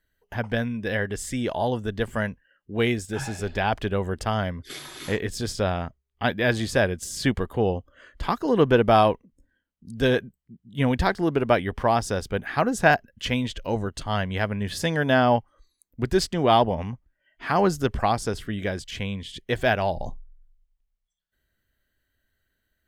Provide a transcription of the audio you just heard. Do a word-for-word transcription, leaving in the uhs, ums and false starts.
have been there to see all of the different ways this is adapted over time. It's just, uh, as you said, it's super cool. Talk a little bit about the, you know, we talked a little bit about your process, but how does that changed over time? You have a new singer now. With this new album, how has the process for you guys changed, if at all?